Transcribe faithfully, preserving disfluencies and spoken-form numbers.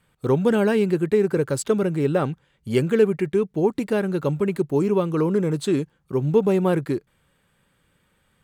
ரொம்ப நாளா எங்ககிட்ட இருக்குற கஸ்டமருங்க எல்லாம் எங்கள விட்டுட்டு போட்டிக்காரங்க கம்பெனிக்கு போயிருவாங்களோன்னு நனைச்சு ரொம்ப பயமா இருக்கு.